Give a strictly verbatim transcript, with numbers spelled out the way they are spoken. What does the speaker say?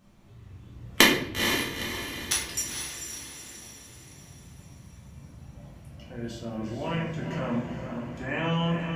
Okay, so I'm wanting to come down.